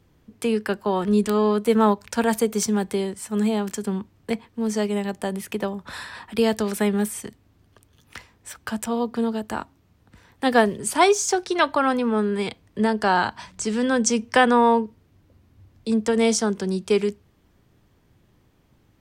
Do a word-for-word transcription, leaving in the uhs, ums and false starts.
っていうかこう二度手間を取らせてしまって、その部屋をちょっとね申し訳なかったんですけど、ありがとうございます。そっか、東北の方、なんか最初期の頃にもね、なんか自分の実家のイントネーションと似てるっ